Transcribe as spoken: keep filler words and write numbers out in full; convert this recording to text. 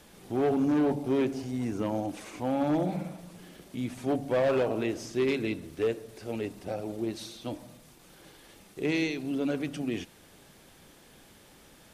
Pour nos petits-enfants, il ne faut pas leur laisser les dettes en l'état où elles sont. Et vous en avez tous les jours.